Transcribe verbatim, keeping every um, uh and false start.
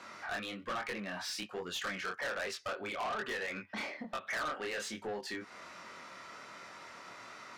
I mean, we're not getting a sequel to Stranger of Paradise, but we are getting, apparently, a sequel to